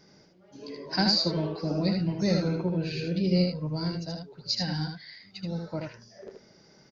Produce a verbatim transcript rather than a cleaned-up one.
hasubukuwe mu rwego rw ubujurire urubanza ku cyaha cyo gukora